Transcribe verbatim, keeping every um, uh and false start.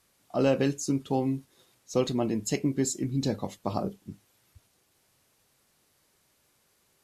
Allerwelts Symptomen sollte man den Zeckenbiss im Hinterkopf behalten.